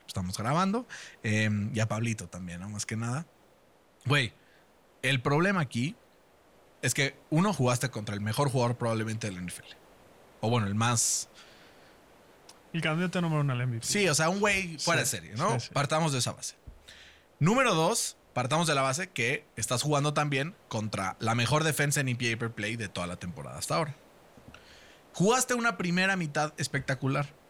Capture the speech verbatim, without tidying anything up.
estamos grabando. Eh, y a Pablito también, ¿no? Más que nada. Güey, el problema aquí es que uno, jugaste contra el mejor jugador probablemente de la N F L. O bueno, el más... El candidato número uno al M V P. Sí, o sea, un güey fuera sí, de serie, ¿no? Sí, sí. Partamos de esa base. Número dos, partamos de la base que estás jugando también contra la mejor defensa en E P A per play de toda la temporada hasta ahora. Jugaste una primera mitad espectacular.